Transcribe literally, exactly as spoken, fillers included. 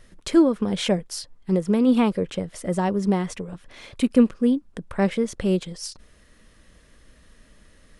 two of my shirts, and as many handkerchiefs as I was master of, to complete the precious pages.